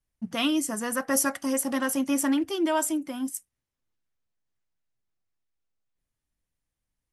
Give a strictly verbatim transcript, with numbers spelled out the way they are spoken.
Entende? Às vezes a pessoa que está recebendo a sentença nem entendeu a sentença.